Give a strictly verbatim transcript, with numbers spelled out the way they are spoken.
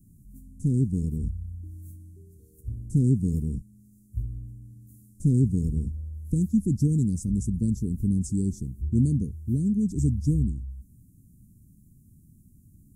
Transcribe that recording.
Tevere, Tevere, Tevere. Thank you for joining us on this adventure in pronunciation. Remember, language is a journey.